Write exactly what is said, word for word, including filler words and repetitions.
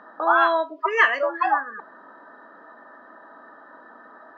โอ้กูแค่อยากได้ตรงหาง